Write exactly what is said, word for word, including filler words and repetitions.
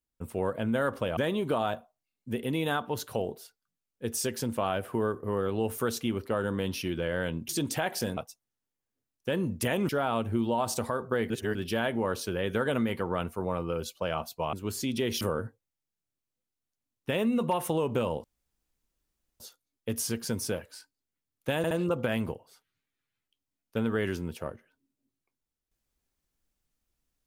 four, and they're a playoff. Then you got the Indianapolis Colts at six and five, who are who are a little frisky with Gardner Minshew there, and Houston Texans. Then Denver Stroud, who lost a heartbreak this year to the Jaguars today, they're going to make a run for one of those playoff spots with C J Stroud. Then the Buffalo Bills at six and six. Then the Bengals. Then the Raiders and the Chargers.